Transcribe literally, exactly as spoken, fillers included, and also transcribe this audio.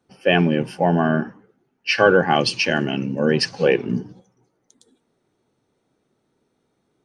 family of former Charterhouse chairman Maurice Clayton.